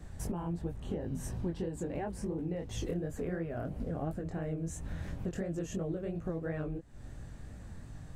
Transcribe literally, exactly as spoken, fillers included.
moms with kids, which is an absolute niche in this area. You know, oftentimes the transitional living program